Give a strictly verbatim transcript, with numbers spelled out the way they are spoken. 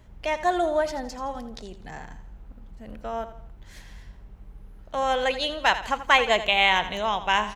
แกก็รู้ว่าฉันชอบอังกฤษนะฉันก็เออแล้วยิ่งแบบถ้าไปกับแกนึกออกปะ